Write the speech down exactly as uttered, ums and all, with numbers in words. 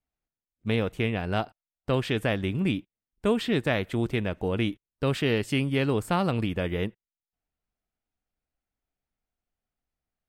没有天然了，都是在灵里，都是在诸天的国里，都是新耶路撒冷里的人。